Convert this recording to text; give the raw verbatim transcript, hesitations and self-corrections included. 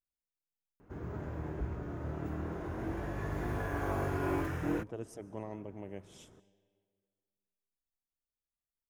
انت لسه الجون عندك ما جاش.